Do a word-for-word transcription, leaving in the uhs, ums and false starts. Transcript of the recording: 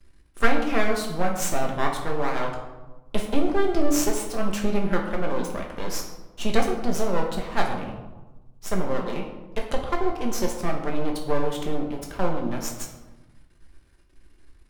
Frank Harris once said Hawks were wild. If England insists on treating her criminals like this, she doesn't deserve to have any. Similarly, if the public insists on bringing its woes to its columnists,